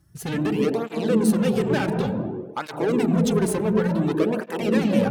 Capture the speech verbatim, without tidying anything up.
Cylinder ஏதோ இல்லைன்னு சொன்னா என்ன அர்த்தம்? அந்த குழந்தை மூச்சு விட சிரமப்படுறது உங்க கண்ணுக்கு தெரியுதா இல்லையா?